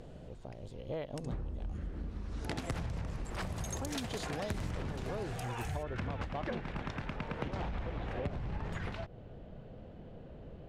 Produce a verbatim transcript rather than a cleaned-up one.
if I say, hey, don't let me down. Why are you just laying in the road, you retarded motherfucker?